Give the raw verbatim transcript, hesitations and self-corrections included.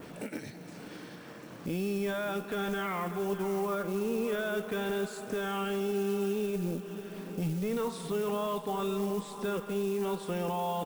إياك نعبد وإياك نستعين اهدنا الصراط المستقيم صراط